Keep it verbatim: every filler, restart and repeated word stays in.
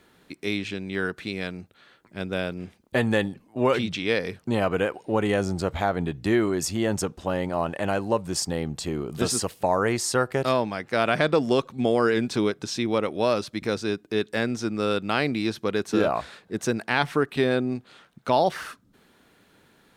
Asian, European, and then and then what, P G A. Yeah, but it, what he ends up having to do is he ends up playing on, and I love this name too, the this Safari is, Circuit. Oh my God, I had to look more into it to see what it was because it, it ends in the nineties, but it's a yeah. it's an African golf